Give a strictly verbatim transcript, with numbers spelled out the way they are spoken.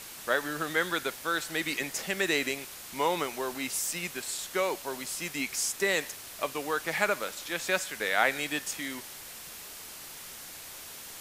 right? We remember the first maybe intimidating moment where we see the scope, where we see the extent of the work ahead of us. Just yesterday, I needed to